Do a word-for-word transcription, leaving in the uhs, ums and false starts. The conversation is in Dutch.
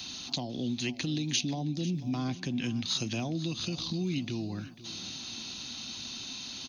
Tal ontwikkelingslanden maken een geweldige groei door.